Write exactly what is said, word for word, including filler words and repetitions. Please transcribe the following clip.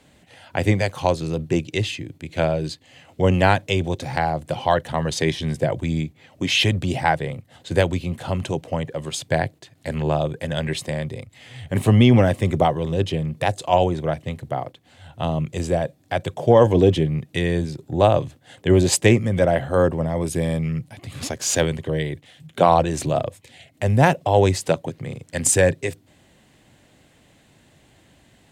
I think that causes a big issue because we're not able to have the hard conversations that we we should be having so that we can come to a point of respect and love and understanding. And for me, when I think about religion, that's always what I think about, um, is that at the core of religion is love. There was a statement that I heard when I was in, I think it was like seventh grade, God is love. And that always stuck with me and said, if